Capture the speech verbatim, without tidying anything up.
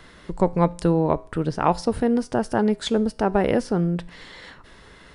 Gucken, ob du, ob du das auch so findest, dass da nichts Schlimmes dabei ist und